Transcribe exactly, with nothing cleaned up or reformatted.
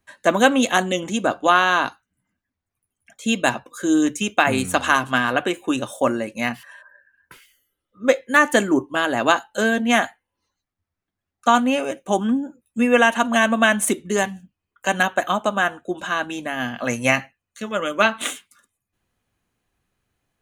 แต่มันก็มีอันนึงที่แบบว่าที่แบบคือที่ไปสภามาแล้วไปคุยกับคนอะไรเงี้ยไม่น่าจะหลุดมาแหละว่าเออเนี่ยตอนนี้ผมมีเวลาทำงานประมาณสิบเดือนกันนับไปอ๋อประมาณกุมภามีนาอะไรเงี้ยคือมันเหมือนว่า